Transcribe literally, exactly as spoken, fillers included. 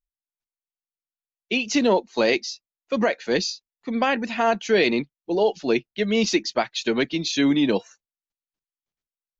Eating oat flakes for breakfast, combined with hard training, will hopefully give me a six-pack stomach in soon enough.